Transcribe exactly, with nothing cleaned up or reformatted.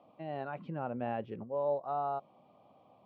Man, I cannot imagine. Well, uh